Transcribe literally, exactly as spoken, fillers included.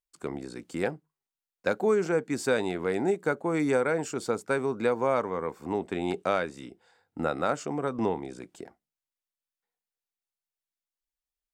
языке такое же описание войны, какое я раньше составил для варваров внутренней Азии на нашем родном языке.